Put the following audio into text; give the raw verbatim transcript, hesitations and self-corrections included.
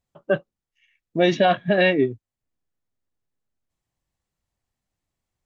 ไม่ใช่